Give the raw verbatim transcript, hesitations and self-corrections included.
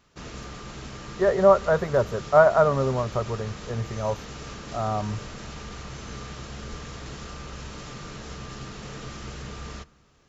Yeah, you know what? I think that's it. I, I don't really want to talk about any, anything else. Um,